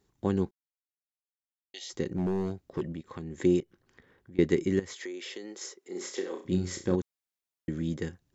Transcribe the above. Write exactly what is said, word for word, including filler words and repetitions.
on occasions that more could be conveyed via the illustrations instead of being spelled to the reader.